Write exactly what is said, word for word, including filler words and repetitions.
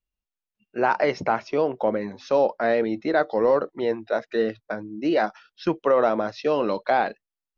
La estación comenzó a emitir a color mientras que expandía su programación local.